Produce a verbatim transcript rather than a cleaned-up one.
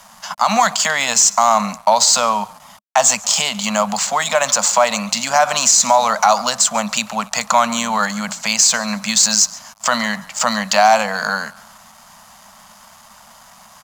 I'm more curious, um, also, as a kid, you know, before you got into fighting, did you have any smaller outlets when people would pick on you or you would face certain abuses from your from your dad or... or...